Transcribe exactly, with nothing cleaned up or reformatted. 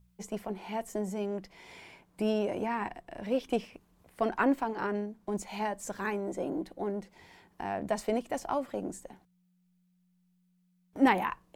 die von Herzen singt, die ja richtig von Anfang an uns Herz rein singt. Und äh, das finde ich das Aufregendste. Naja,